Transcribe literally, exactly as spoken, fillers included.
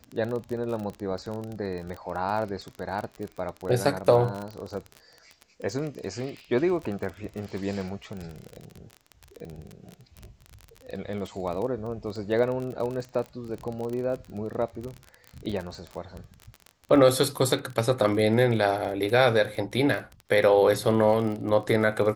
ya no tienes la motivación de mejorar, de superarte para poder Exacto. ganar más. O sea, es un, es un, yo digo que interfi- interviene mucho en, en, en, en, en los jugadores, ¿no? Entonces llegan a un, a un estatus de comodidad muy rápido y ya no se esfuerzan. Bueno, eso es cosa que pasa también en la Liga de Argentina, pero eso no, no tiene nada que ver